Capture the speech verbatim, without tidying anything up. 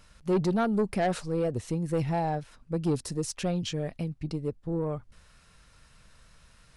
They do not look carefully at the things they have, but give to the stranger and pity the poor.